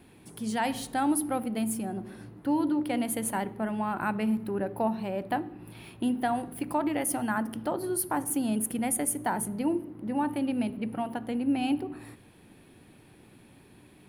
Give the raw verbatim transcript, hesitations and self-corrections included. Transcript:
que já estamos providenciando tudo o que é necessário para uma abertura correta. Então, ficou direcionado que todos os pacientes que necessitassem de um, de um atendimento, de pronto atendimento,